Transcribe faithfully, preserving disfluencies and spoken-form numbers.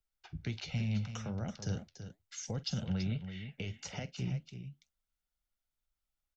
became corrupted. Fortunately, a techie